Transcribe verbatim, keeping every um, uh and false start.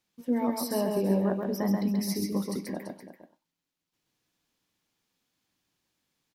throughout Serbia representing Subotica.